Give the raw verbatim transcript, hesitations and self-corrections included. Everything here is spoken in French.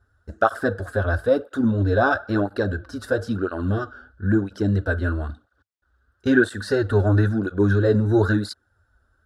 C'est parfait pour faire la fête, tout le monde est là, et en cas de petite fatigue le lendemain, le week-end n'est pas bien loin. Et le succès est au rendez-vous, le Beaujolais nouveau réussit.